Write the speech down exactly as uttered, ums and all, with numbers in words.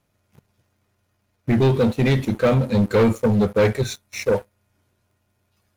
People continued to come and go from the baker's shop.